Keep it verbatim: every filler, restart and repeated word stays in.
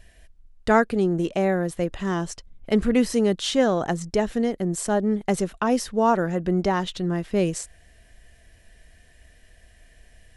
darkening the air as they passed, and producing a chill as definite and sudden as if ice water had been dashed in my face.